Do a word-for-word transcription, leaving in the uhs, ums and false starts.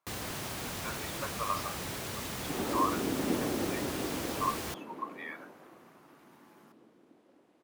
Per rispetto alla salute del nostro Signore, lei il suo Corriere.